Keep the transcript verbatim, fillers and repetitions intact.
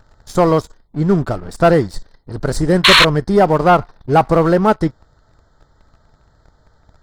solos y nunca lo estaréis. El presidente prometía abordar la problemática